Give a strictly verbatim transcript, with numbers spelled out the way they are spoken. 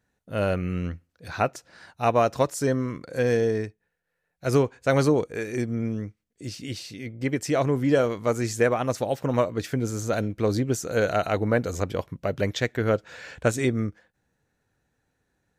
ähm, hat. Aber trotzdem, äh, also sagen wir so, äh, ich, ich gebe jetzt hier auch nur wieder, was ich selber anderswo aufgenommen habe, aber ich finde, es ist ein plausibles äh, Argument, also das habe ich auch bei Blank Check gehört, dass eben